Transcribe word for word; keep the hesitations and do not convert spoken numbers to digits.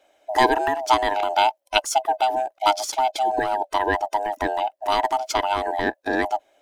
governor ജനറലിന്റെ എക്സിക്യൂട്ടീവും ലെജിസ്ലേറ്റീവുമായ ഉത്തരവാദിത്തങ്ങൾ തമ്മിൽ വേർതിരിച്ചറിയാനുള്ള ആദ്യ